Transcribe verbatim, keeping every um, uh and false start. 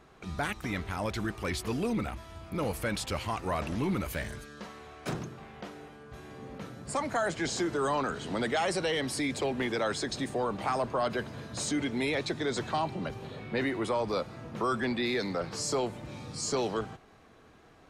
Back the Impala to replace the Lumina. No offense to hot rod Lumina fans. Some cars just suit their owners. When the guys at A M C told me that our sixty-four Impala project suited me, I took it as a compliment. Maybe it was all the burgundy and the sil silver.